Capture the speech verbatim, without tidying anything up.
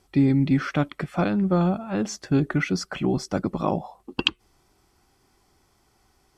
dem die Stadt gefallen war, als türkisches Klostergebrauch.